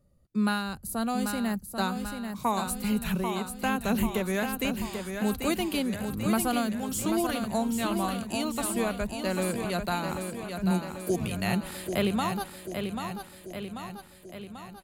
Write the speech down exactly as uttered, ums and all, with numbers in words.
Mä sanoisin, mä että, sanoisin, että haasteita riittää tälle kevyesti, mutta kuitenkin mut mä sanoin, että mun suurin ongelma on iltasyöpöttely ja tää nukkuminen. Eli mä otan, eli mä otan, eli mä otan, eli mä otan.